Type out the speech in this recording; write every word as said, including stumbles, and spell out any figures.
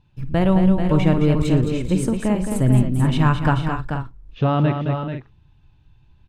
Beroun požaduje příliš vysoké ceny na žáka. Článek.